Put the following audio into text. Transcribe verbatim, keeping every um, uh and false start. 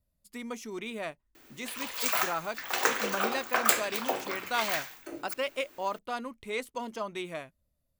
ਦੀ ਮਸ਼ਹੂਰੀ ਹੈ ਜਿਸ ਵਿੱਚ ਇੱਕ ਗ੍ਰਾਹਕ ਇੱਕ ਮਹਿਲਾ ਕਰਮਚਾਰੀ ਨੂੰ ਛੇੜਦਾ ਹੈ ਅਤੇ ਇਹ ਔਰਤਾਂ ਨੂੰ ਠੇਸ ਪਹੁੰਚਾਉਂਦੀ ਹੈ।